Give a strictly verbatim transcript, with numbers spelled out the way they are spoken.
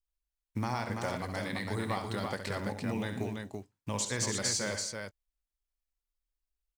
määritelmä meni niin kuin hyvän työntekijän, mutta mulla niin kuin nousi esille se,